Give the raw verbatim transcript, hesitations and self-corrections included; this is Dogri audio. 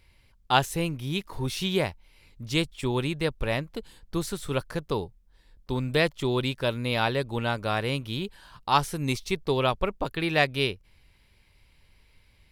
असें गी खुशी ऐ जे चोरी दे परैंत्त तुस सुरक्खत ओ। तुं'दै चोरी करने आह्‌ले गुनहगारें गी अस निश्चत तौरा पर पकड़ी लैगे।